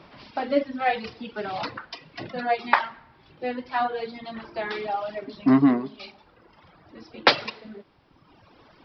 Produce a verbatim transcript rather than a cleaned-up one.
But this is where I just keep it all. So right now, we have a television and the stereo and everything. Mm-hmm. This speaker system is